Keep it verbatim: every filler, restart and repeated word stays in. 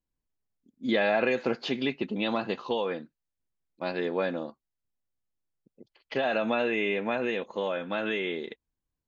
Y agarré otros checklists que tenía más de joven, más de, bueno, claro, más de, más de joven, más de,